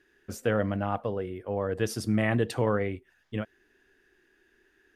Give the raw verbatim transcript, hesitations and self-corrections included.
they're a monopoly, or this is mandatory, you know,